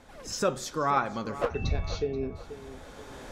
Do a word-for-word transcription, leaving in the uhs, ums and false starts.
Subscribe, motherfucker. Protection.